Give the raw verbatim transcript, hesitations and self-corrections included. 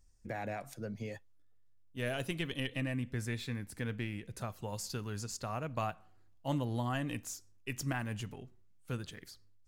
bad out for them here. Yeah, I think if in any position, it's going to be a tough loss to lose a starter, but on the line, it's it's manageable for the Chiefs.